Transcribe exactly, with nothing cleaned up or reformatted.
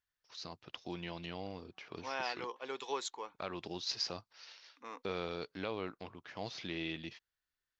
C'est un peu trop gnangnan, heu, tu vois? Ouais, Je à je l'eau à l'eau de rose, quoi. à l'eau de rose, c'est ça. Mmh. Heu, là, en en l'occurrence, les les